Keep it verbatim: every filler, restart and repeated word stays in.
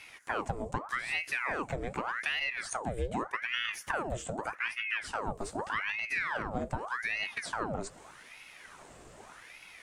Поэтому подпишите лайками комментарий, чтобы видео понравилось, чтобы доказать, что вы посмотрели видео. В этом видео я хочу вам рассказать.